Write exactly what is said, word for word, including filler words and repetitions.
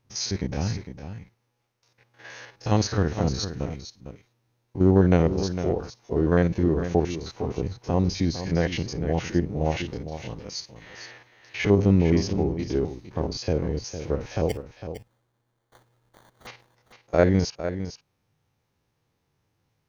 Sick and dying. Sick and dying. Thomas Carter found this money. We were none of us poor, but we ran through our fortunes quickly. Thomas used connections in Wall Street and Washington to fund us. Showed them the least of what we do. Promised heaven against the threat of hell. Agnes, Agnes.